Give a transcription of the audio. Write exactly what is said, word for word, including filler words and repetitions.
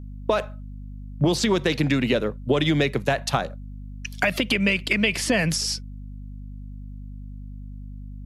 But we'll see what they can do together. What do you make of that tie-up? I think it make it makes sense.